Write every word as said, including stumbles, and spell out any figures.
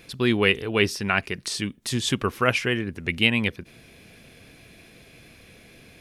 Possibly way, ways to not get too, too super frustrated at the beginning if it